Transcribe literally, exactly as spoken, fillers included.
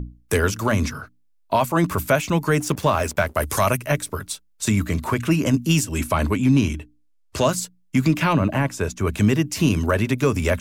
there's Grainger, offering professional-grade supplies backed by product experts so you can quickly and easily find what you need. Plus, you can count on access to a committed team ready to go the extra